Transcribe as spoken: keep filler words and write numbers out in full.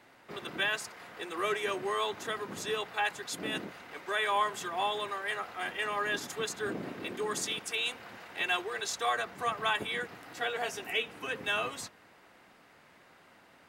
Of the best in the rodeo world. Trevor Brazile, Patrick Smith, and Bray Arms are all on our N R S Twister endorsee team. And uh, we're going to start up front right here. Trailer has an eight foot nose.